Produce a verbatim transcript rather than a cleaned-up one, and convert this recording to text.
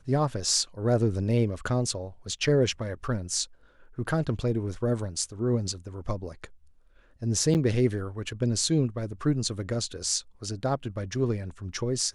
The office, or rather the name of consul, was cherished by a prince, who contemplated with reverence the ruins of the Republic. And the same behavior, which had been assumed by the prudence of Augustus, was adopted by Julian from choice